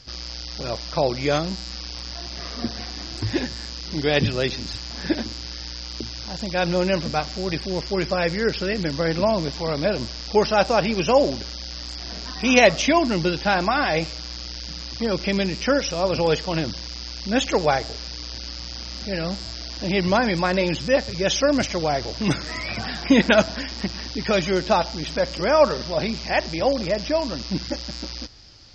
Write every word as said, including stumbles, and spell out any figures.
well, called young. Congratulations. I think I've known them for about forty-four, forty-five years, so they've been very long before I met him. Of course, I thought he was old. He had children by the time I, you know, came into church, so I was always calling him Mister Waggle. You know, and he'd remind me, my name's Vic. Yes, sir, Mister Waggle. You know, because you were taught to respect your elders. Well, he had to be old. He had children.